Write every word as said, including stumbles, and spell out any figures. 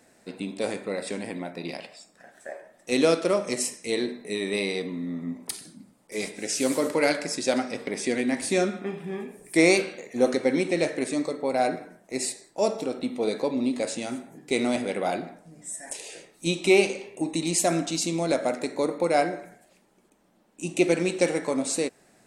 distintas exploraciones en materiales. Perfecto. El otro es el de um, expresión corporal, que se llama expresión en acción, uh-huh. que lo que permite la expresión corporal es otro tipo de comunicación que no es verbal. Exacto. Y que utiliza muchísimo la parte corporal y que permite reconocer